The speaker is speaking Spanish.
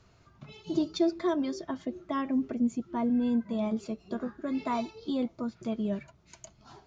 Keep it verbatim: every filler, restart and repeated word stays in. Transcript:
Dichos cambios afectaron principalmente al sector frontal y el posterior.